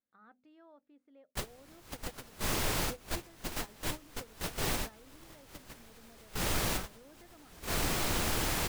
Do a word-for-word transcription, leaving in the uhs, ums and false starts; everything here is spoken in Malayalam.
ആർ ടി ഒ ഓഫീസിലെ ഓരോ ഘട്ടത്തിലും വ്യക്തികൾക്ക് കൈക്കൂലി കൊടുത്ത് ഡ്രൈവിംഗ് ലൈസൻസ് നേടുന്നത് അരോചകമാണ്.